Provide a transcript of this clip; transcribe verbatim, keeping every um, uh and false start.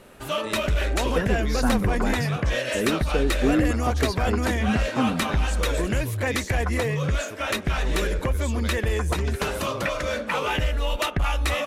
One more time,